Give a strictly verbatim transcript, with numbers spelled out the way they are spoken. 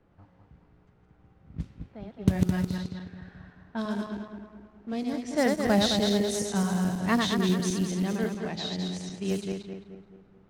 Thank you very much. Um, my next set of questions uh, actually received a number of questions via